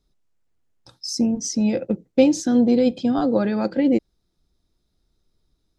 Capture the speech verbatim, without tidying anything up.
Sim, sim. Eu- Pensando direitinho agora, eu acredito